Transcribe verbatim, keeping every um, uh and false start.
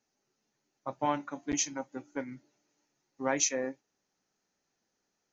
Upon completion of the film, Richer!